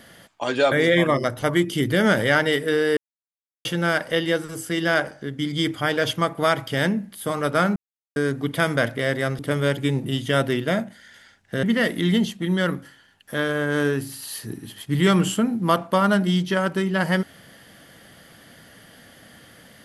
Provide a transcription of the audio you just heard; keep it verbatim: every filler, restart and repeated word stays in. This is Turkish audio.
Acayip hızlı Eyvallah hareket. tabii ki değil mi? Yani e, başına el yazısıyla e, bilgiyi paylaşmak varken sonradan e, Gutenberg eğer yanlış Gutenberg'in icadıyla e, bir de ilginç bilmiyorum e, s- biliyor musun matbaanın icadıyla hem